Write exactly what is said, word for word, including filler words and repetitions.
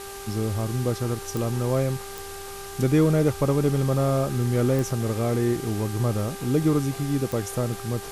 زه هارون باچا درته سلام نه وایم. د دې اونۍ د خپرونې مېلمنه نومیالی سندرغاړې وږمه ده. لږې ورځې کېږي د پاکستان حکومت